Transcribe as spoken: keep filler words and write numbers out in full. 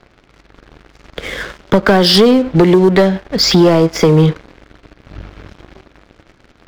Покажи блюдо с яйцами.